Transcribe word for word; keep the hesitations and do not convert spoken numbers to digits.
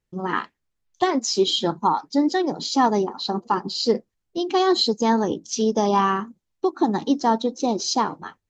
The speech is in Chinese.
啦。但其实哈，真正有效的养生方式，应该要时间累积的呀，不可能一招就见效嘛。